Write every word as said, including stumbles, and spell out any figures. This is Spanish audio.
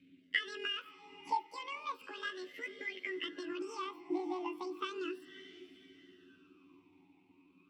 Además, gestiona una escuela de fútbol con categorías desde los seis años.